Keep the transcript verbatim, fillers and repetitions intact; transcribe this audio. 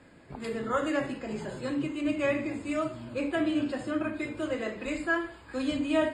Desde el rol de la fiscalización que tiene que haber crecido esta administración respecto de la empresa que hoy en día